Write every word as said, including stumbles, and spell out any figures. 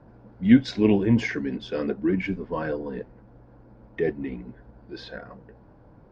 Mutes little instruments on the bridge of the violin, deadening the sound.